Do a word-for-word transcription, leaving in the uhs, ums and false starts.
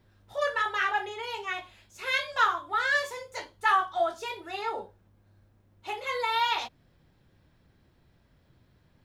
พูดมามาแบบนี้ได้ยังไงฉันบอกว่าฉันจะจองโอเชียนวิวเห็นทะเล